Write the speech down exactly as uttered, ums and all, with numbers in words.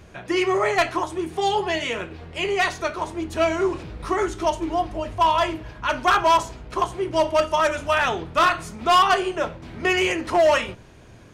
Di Maria cost me four million, Iniesta cost me two, Cruz cost me one point five, and Ramos cost me one point five as well. That's nine million coins.